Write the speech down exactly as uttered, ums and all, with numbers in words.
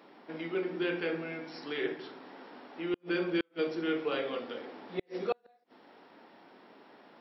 and even if they are ten minutes late, even then they are considered flying on time. Yes, because